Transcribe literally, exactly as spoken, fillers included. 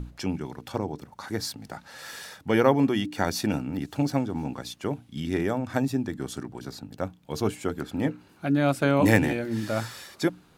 집중적으로 털어보도록 하겠습니다. 뭐 여러분도 익히 아시는 이 통상 전문가시죠. 이혜영 한신대 교수를 모셨습니다. 어서 오십시오, 교수님. 안녕하세요. 네네. 이혜영입니다. 지금